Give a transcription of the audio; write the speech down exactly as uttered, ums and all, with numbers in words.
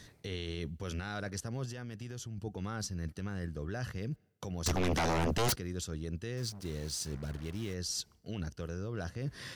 Eh, pues nada, ahora que estamos ya metidos un poco más en el tema del doblaje, como os he comentado antes, queridos oyentes, Jess Barbieri es un actor de doblaje